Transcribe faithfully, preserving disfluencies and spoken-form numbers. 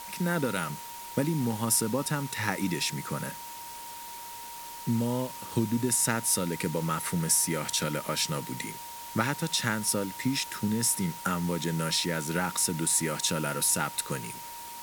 ندارم، ولی محاسباتم تاییدش میکنه. ما حدود صد ساله که با مفهوم سیاهچاله آشنا بودیم و حتی چند سال پیش تونستیم امواج ناشی از رقص دو سیاهچاله رو ثبت کنیم.